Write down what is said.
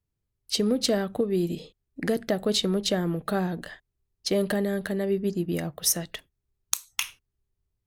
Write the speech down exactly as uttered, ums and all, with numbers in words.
Kimu kyakubiri gattako kimu kya mukaaga kyenkanankana bibiri bya kusatu.